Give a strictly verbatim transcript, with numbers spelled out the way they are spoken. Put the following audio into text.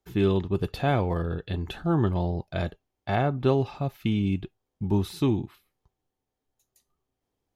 field with a tower and terminal at Abdelhafid Boussouf.